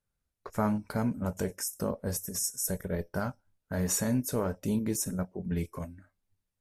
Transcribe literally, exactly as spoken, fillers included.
Kvankam la teksto estis sekreta, la esenco atingis la publikon.